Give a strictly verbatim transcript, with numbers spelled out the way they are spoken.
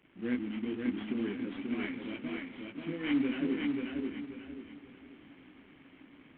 Brett, when you go read the story of his life, touring that I would, that I would,